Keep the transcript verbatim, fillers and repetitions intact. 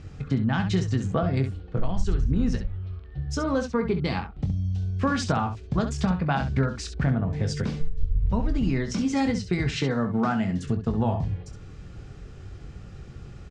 affected not just his life, but also his music. So let's break it down. First off, let's talk about Durk's criminal history. Over the years, he's had his fair share of run-ins with the law.